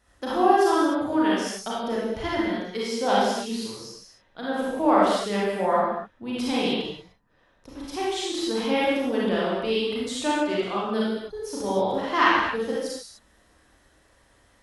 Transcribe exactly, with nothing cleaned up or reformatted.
The horizontal cornice of the pediment is thus useless, and of course, therefore, retained, the protection to the head of the window being constructed on the principle of a hat with its